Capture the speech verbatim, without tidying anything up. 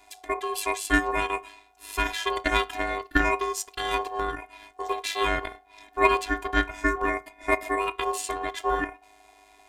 producer, songwriter, fashion icon, artist, and more, Luciana. We're going to talk about her work, her career, and so much more.